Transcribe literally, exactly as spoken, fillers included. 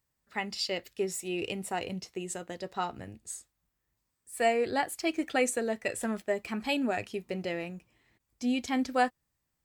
apprenticeship gives you insight into these other departments. So let's take a closer look at some of the campaign work you've been doing. Do you tend to work